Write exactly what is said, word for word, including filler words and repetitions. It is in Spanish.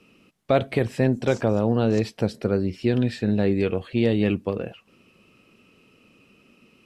Parker centra cada una de estas tradiciones en la ideología y el poder.